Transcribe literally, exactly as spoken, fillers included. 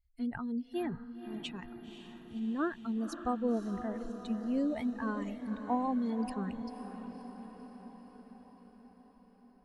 and on him, my child, and not on this bubble of an earth, do you and I and all mankind